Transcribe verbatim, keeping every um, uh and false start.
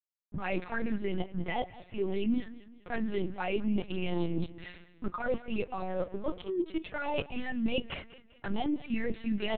bipartisan debt ceiling, President Biden and McCarthy are looking to try and make amends here to get